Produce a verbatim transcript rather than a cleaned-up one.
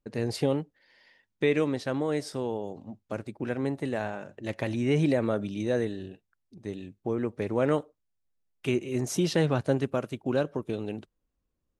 atención, pero me llamó eso particularmente la, la calidez y la amabilidad del, del pueblo peruano, que en sí ya es bastante particular porque donde